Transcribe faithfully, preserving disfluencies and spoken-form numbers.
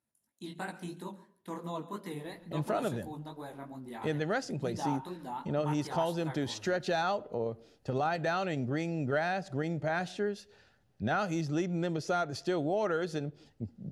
Il partito tornò al potere in front of him. In the resting place, he, you know, he calls him to stretch out or to lie down in green grass, green pastures. Now he's leading them beside the still waters and